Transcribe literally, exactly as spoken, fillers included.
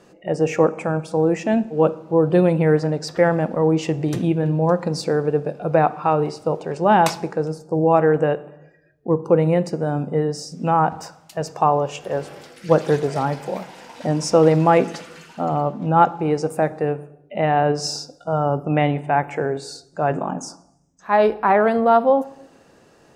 as a short-term solution. What we're doing here is an experiment where we should be even more conservative about how these filters last, because it's the water that we're putting into them is not as polished as what they're designed for. And so they might uh, not be as effective as uh, the manufacturer's guidelines. High iron level